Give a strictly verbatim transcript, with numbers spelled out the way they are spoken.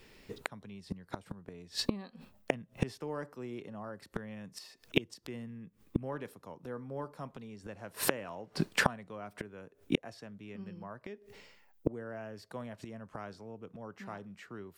companies in your customer base. Yeah. And historically, in our experience, it's been more difficult. There are more companies that have failed trying to go after the S M B and mm-hmm. mid-market, whereas going after the enterprise is a little bit more tried yeah. and true